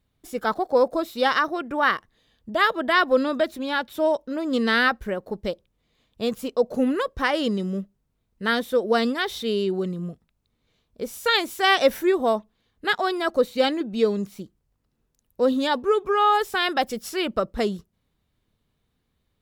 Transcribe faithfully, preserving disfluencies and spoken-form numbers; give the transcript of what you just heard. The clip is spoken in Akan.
sika kokoo kosua ahodo a dabo dabo no betumi ato no nyinaa preko pɛ. Enti okum no pai ne mu, nanso wanya hwee wɔ ne mu. Esan sɛ efiri hɔ na onya kosua no bio nti, ohia brubro san bɛkyekyere papa yi.